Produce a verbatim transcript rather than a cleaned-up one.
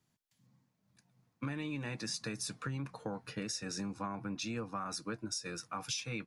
Many United States Supreme Court cases involving Jehovah's Witnesses have shaped